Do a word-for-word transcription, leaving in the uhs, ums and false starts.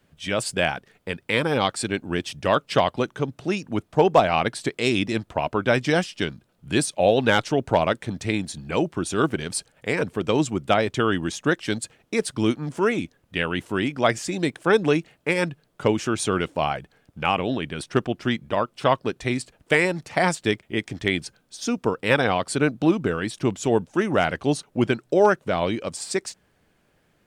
Just that, an antioxidant-rich dark chocolate complete with probiotics to aid in proper digestion. This all-natural product contains no preservatives, and for those with dietary restrictions, it's gluten-free, dairy-free, glycemic-friendly, and kosher certified. Not only does Triple Treat dark chocolate taste fantastic, it contains super antioxidant blueberries to absorb free radicals with an ORAC value of six.